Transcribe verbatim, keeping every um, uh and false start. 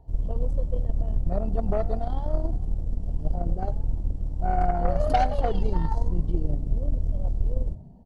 Bangus na tinapa. Meron dyan bote na uh, Spanish sardines ni G M.